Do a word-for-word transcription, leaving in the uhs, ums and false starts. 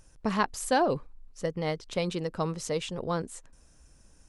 "Perhaps so," said Ned, changing the conversation at once.